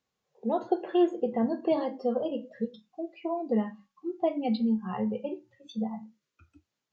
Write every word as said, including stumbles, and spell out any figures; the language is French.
L'entreprise est un opérateur électrique concurrent de la Compañía General de Electricidad.